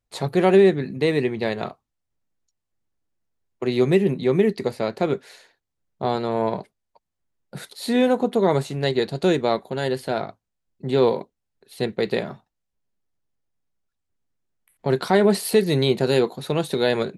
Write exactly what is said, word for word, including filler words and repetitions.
チャクラレベル、レベルみたいな。これ読める、読めるっていうかさ、多分、あの、普通のことかもしんないけど、例えば、この間さ、りょう先輩いたやん。俺、会話せずに、例えば、その人が今、